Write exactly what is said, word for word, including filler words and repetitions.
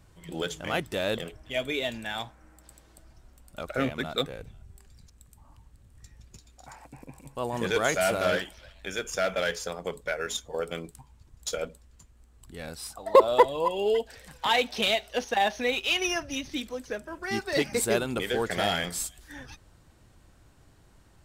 Lich Am I dead? Yeah, we end now. Okay, I'm not so. dead. Well, on is the bright side... I, is it sad that I still have a better score than Sed? Yes. Hello? I can't assassinate any of these people except for Riven! You picked Zed into four tanks.